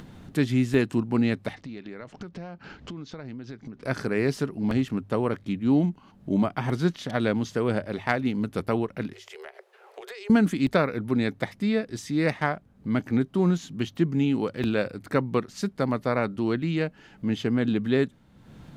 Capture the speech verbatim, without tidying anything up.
التجهيزات والبنية التحتية لرفقتها. تونس راهي ما زالت متأخرة ياسر وما هيش متطورة كي اليوم، وما أحرزتش على مستواها الحالي من التطور الاجتماعي. ودائما في إطار البنية التحتية السياحة مكنت تونس باش تبني وإلا تكبر ستة مطارات دولية من شمال البلاد